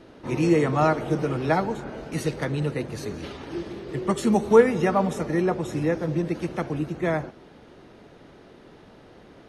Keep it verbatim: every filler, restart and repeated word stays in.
Querida y amada región de los lagos, es el camino que hay que seguir. El próximo jueves ya vamos a tener la posibilidad también de que esta política